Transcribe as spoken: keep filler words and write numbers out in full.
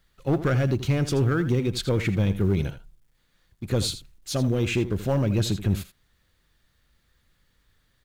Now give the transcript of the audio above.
Oprah had to cancel her gig at Scotiabank Arena because some way, shape, or form, I guess it conf-